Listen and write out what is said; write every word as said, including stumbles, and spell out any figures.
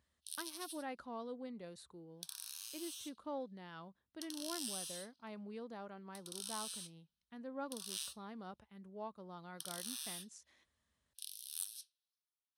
I have what I call a window school. It is too cold now, but in warm weather I am wheeled out on my little balcony, and the Ruggleses climb up and walk along our garden fence